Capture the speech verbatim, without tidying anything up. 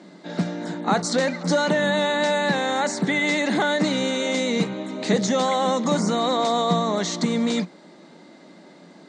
عطرت داره از پیرهنی که جا گذاشتی می